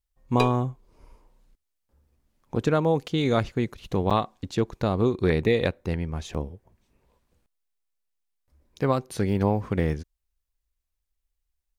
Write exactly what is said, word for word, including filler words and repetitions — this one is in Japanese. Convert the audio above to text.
ま。こちらもキーが低い人はいちオクターブ上でやってみましょう。では次のフレーズ。